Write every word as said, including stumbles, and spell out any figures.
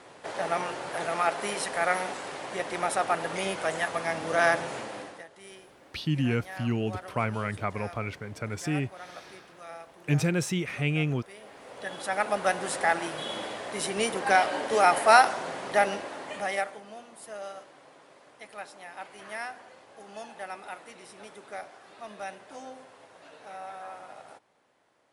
Dalam dalam arti sekarang ya di masa pandemi banyak pengangguran. Jadi P D F fueled primary and capital punishment in Tennessee. In Tennessee, hanging was dan sangat membantu sekali. Di sini juga tuafa dan bayar umum seikhlasnya. Artinya umum dalam arti di sini juga membantu uh,